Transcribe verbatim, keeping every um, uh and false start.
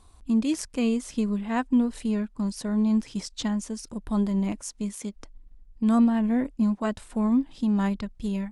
In this case, he will have no fear concerning his chances upon the next visit, no matter in what form he might appear.